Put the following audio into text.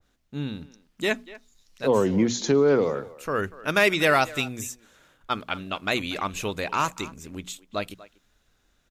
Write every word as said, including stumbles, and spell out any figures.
Mm. Yeah. Or used to it, or... True. And maybe there are things... I'm, I'm not maybe, I'm sure there are things which, like...